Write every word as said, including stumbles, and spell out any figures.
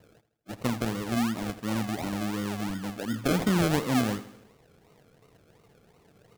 I think they were in like one of the alleyways and but basically they were in like